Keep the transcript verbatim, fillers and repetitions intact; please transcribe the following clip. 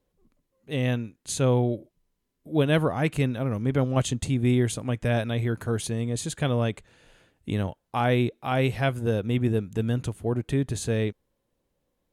and so whenever I can, I don't know, maybe I'm watching T V or something like that and I hear cursing, it's just kind of like, you know, I I have the maybe the, the mental fortitude to say,